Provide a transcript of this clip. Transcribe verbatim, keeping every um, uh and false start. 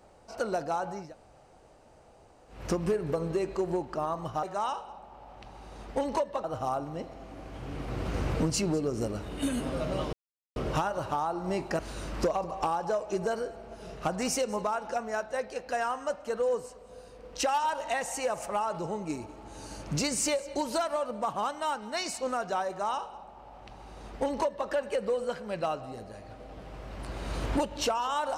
लगा दी जाए तो फिर बंदे को वो काम आएगा उनको हर हाल में, ऊंची बोलो जरा, हर हाल में कर। तो अब आ जाओ इधर, हदीस मुबारक में आता है कि क़यामत के रोज चार ऐसे अफराद होंगे जिनसे उज़र और बहाना नहीं सुना जाएगा, उनको पकड़ के दोज़ख में डाल दिया जाएगा। वो चार